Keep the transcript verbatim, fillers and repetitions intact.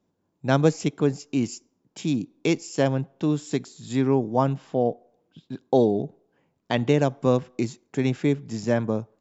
number sequence is T eight seven two six zero one four O and date of birth is twenty fifth December